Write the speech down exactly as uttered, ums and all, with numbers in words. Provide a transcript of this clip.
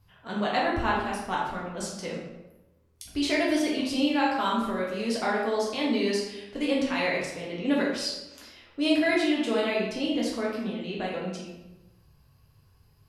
on whatever podcast platform you listen to. Be sure to visit Utini dot com for reviews, articles, and news for the entire expanded universe. We encourage you to join our Utini Discord community by going to